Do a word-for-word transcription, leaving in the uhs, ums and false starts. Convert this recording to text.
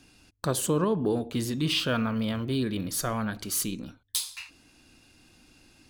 Kasorobo ukizidisha na mia mbili ni sawa na tisini.